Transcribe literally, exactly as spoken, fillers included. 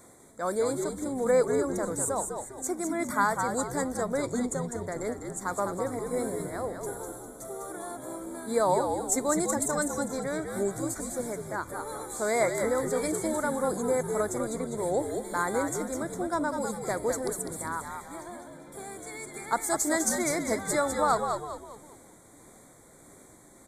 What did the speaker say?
연예인 쇼핑몰의 운영자로서 책임을 다하지 못한 점을 인정한다는 사과문을 발표했는데요. 이어 직원이 작성한 후기를 모두 삭제했다. 저의 전형적인 소홀함으로 인해 벌어진 일이므로 많은 책임을 통감하고 있다고 전했습니다. 앞서 지난 칠 일 백지영과